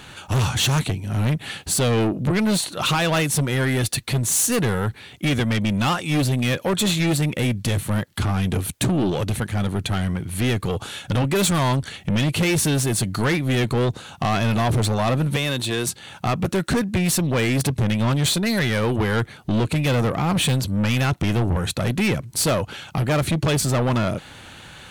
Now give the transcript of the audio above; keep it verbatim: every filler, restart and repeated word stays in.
Oh, shocking. All right. So we're going to just highlight some areas to consider either maybe not using it or just using a different kind of tool, a different kind of retirement vehicle. And don't get us wrong, in many cases, it's a great vehicle uh, and it offers a lot of advantages, uh, but there could be some ways, depending on your scenario, where looking at other options may not be the worst idea. So I've got a few places I want to